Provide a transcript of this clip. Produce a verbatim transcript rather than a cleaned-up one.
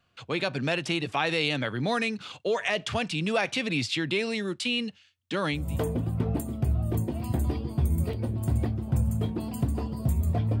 Wake up and meditate at five a m every morning, or add twenty new activities to your daily routine during the